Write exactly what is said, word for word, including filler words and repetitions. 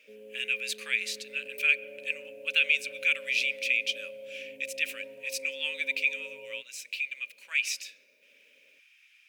and of his Christ. And in fact, and what that means is we've got a regime change now. It's different. It's no longer the kingdom of the world, it's the kingdom of Christ.